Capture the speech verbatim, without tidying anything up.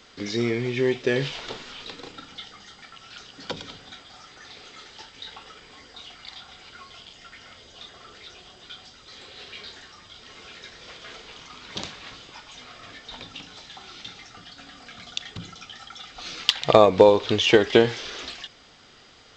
See him? He's right there. Uh, boa constrictor.